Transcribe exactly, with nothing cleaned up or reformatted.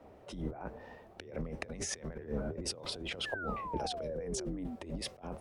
attiva per mettere insieme le, le risorse di ciascuno e la sovrintendenza mette gli spazi